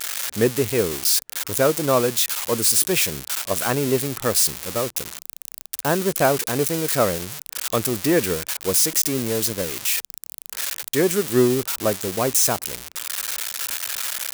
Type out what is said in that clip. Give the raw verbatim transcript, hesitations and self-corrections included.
mid the hills, without the knowledge or the suspicion of any living person about them, and without anything occurring until Deirdre was sixteen years of age. Deirdre grew like the white sapling.